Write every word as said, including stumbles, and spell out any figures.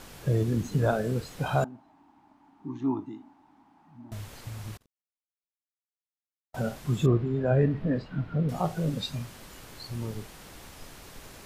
فهي الامتناع واستحالة وجودي وجودي لا يمكن أن يتحقق حتى المشروع.